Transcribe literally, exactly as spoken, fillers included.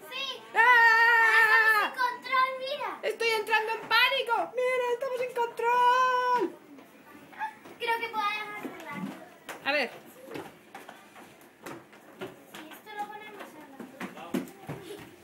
Sí. ¡Ah! Estamos en control, mira. Estoy entrando en pánico. Mira, estamos en control. Creo que podemos arreglarlo. A ver.